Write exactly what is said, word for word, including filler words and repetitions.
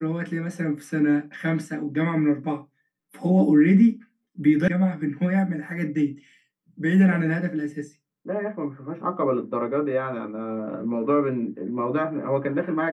اللي هو تلاقيه مثلًا في سنة خامسة والجامعة من أربعة فهو already بيضيّع الجامعة في إن هو يعمل الحاجات ديّة، بعيدًا عن الهدف الأساسي. لا يا أخي ما باشوفهاش عقبة للدرجة دي يعني، أنا الموضوع بن الموضوع إحنا هو كان داخل معايا